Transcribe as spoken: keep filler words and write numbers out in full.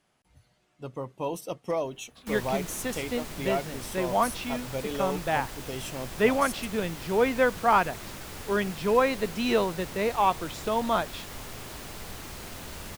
The proposed approach your consistent business. They want you to come back. They want you to enjoy their product or enjoy the deal that they offer so much